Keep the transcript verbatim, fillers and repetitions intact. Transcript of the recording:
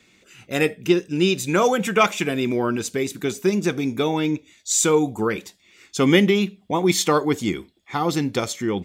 And it get, needs no introduction anymore in this space because things have been going so great. So Mindy, why don't we start with you? How's industrial